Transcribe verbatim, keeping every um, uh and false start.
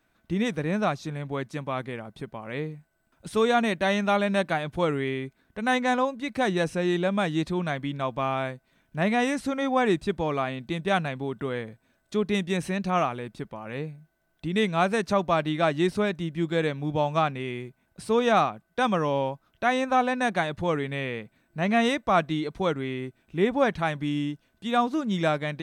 ဒီနေ့သတင်းစာရှင်းလင်းပွဲကျင်းပခဲ့တာဖြစ်ပါတယ်။အစိုးရနဲ့တိုင်းရင်းသားလက်နက်ကိုင်အဖွဲ့တွေတနိုင်ငံလုံးပြစ်ခတ်ရက်စဲရေးလက်မှတ်ရေးထိုးနိုင်ပြီးနောက်ပိုင်းနိုင်ငံရေးဆွေးနွေးပွဲတွေဖြစ်ပေါ်လာရင်တင်ပြနိုင်ဖို့အတွက်ကြိုတင်ပြင်ဆင်ထားတာလည်းဖြစ်ပါတယ်။ဒီနေ့၅၆ပါတီကရေးဆွဲအတည်ပြုခဲ့တဲ့မူပေါင်းကနေအစိုးရတပ်မတော်တိုင်းရင်းသားလက်နက်ကိုင်အဖွဲ့တွေနဲ့နိုင်ငံရေးပါတီအဖွဲ့တွေလေးဖွဲ့ထိုင်ပြီးပြည်ထောင်စုညီလာခံတ